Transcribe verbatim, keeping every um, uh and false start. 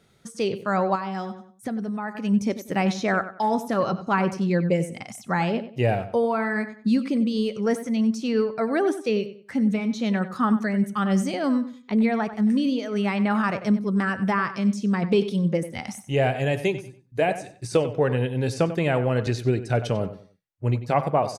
estate for a while, some of the marketing tips that I share also apply to your business, right? Yeah. Or you can be listening to a real estate convention or conference on a Zoom, and you're like, immediately, I know how to implement that into my baking business. Yeah. And I think that's so important. And it's something I want to just really touch on. When you talk about